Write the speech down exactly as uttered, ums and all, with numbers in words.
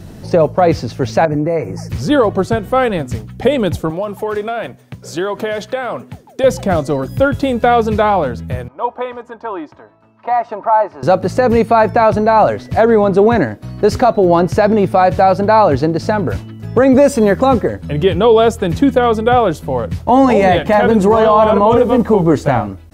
Sale prices for seven days. zero percent financing, payments from one forty-nine, zero cash down, discounts over thirteen thousand dollars, and no payments until Easter. Cash and prizes up to seventy-five thousand dollars. Everyone's a winner. This couple won seventy-five thousand dollars in December. Bring this in your clunker. And get no less than two thousand dollars for it. Only, Only at, at Kevin's, Kevin's Royal Automotive, Automotive in Cooperstown.